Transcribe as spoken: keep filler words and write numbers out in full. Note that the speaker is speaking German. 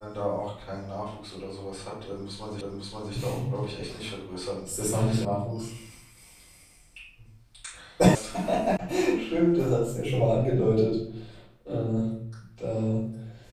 da auch keinen Nachwuchs oder sowas hat, dann muss man sich, dann muss man sich da auch, glaube ich, echt nicht vergrößern. Ist das noch nicht Nachwuchs? Stimmt, das hast du ja schon mal angedeutet. Äh, da